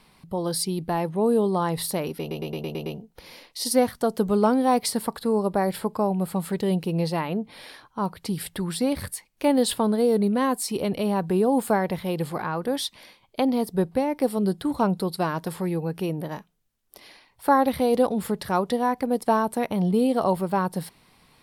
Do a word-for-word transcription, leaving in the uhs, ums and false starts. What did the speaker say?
policy bij Royal Life Saving. Ze zegt dat de belangrijkste factoren bij het voorkomen van verdrinkingen zijn actief toezicht, kennis van reanimatie en E H B O-vaardigheden voor ouders en het beperken van de toegang tot water voor jonge kinderen. Vaardigheden om vertrouwd te raken met water en leren over water